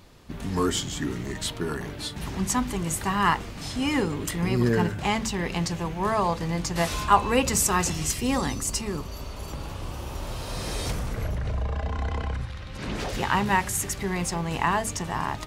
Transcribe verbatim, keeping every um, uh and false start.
immerses you in the experience. When something is that huge, you're able yeah. to kind of enter into the world and into the outrageous size of these feelings, too. The IMAX experience only adds to that.